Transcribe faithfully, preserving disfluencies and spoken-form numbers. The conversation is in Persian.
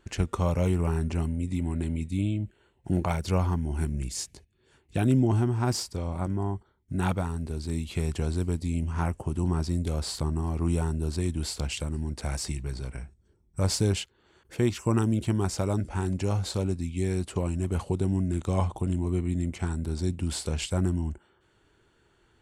چه کارایی رو انجام میدیم و نمیدیم اونقدر هم مهم نیست. یعنی مهم هستا، اما نه به اندازه‌ای که اجازه بدیم هر کدوم از این داستانا روی اندازه دوست داشتنمون تأثیر بذاره. راستش فکر کنم این که مثلا پنجاه سال دیگه تو آینه به خودمون نگاه کنیم و ببینیم که اندازه دوست داشتنمون